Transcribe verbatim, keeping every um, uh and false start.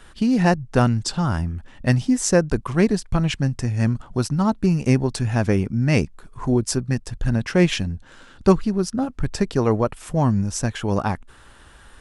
He had done time, and he said the greatest punishment to him was not being able to have a make who would submit to penetration, though he was not particular what form the sexual act